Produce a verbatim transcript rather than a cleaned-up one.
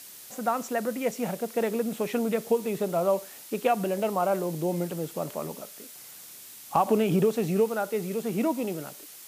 सदान celebrity ऐसी हरकत करे, अगले दिन सोशल मीडिया खोलते ही उसे अंदाजा हो कि क्या ब्लेंडर मारा, लोग दो मिनट में उसको अनफॉलो करते। आप उन्हें हीरो से जीरो बनाते, जीरो से हीरो क्यों नहीं बनाते?